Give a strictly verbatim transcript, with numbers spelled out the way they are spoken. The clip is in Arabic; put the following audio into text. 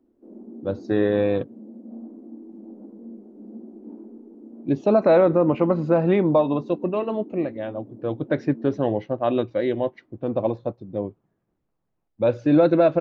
بس آه، لسه لها تقريبا تلات ماتشات بس سهلين برضه، بس كنا قلنا ممكن لك يعني، لو كنت لو كنت كسبت مثلا وبرشلونه اتعادلت في اي ماتش كنت انت خلاص خدت الدوري. بس دلوقتي بقى